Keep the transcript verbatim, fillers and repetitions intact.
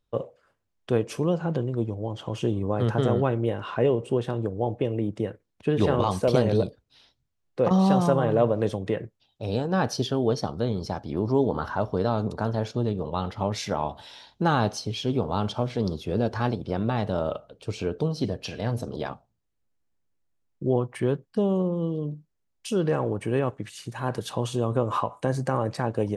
对，除了它的那个永旺超市以外，它在嗯哼，外面还有做像永旺便利店，就是像 永旺 Seven 便 Eleven，利。对，像 Seven 哦，Eleven 那种店。哎，那其实我想问一下，比如说我们还回到你刚才说的永旺超市哦，那其实永旺超市，你觉得它里边卖的就是东西的质量怎么样？我觉得质量，我觉得要比其他的超市要更好，但是当然价格也